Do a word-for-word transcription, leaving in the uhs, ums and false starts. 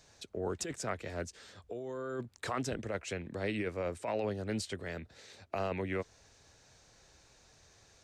or TikTok ads or content production, right? You have a following on Instagram, um, or you have